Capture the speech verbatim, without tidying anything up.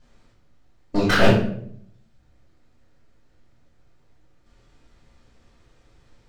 concret